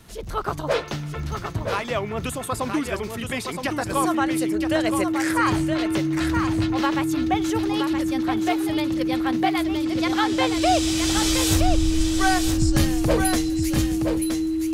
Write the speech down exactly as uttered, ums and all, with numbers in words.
Je suis trop content. Je suis trop content. Riley a au moins deux cent soixante-douze raisons de flipper, c'est une catastrophe. Sans parler de cette odeur et de cette crasse. On va passer une belle journée, on va passer une belle semaine, qui deviendra une belle année, qui deviendra une belle vie, qui deviendra une belle vie.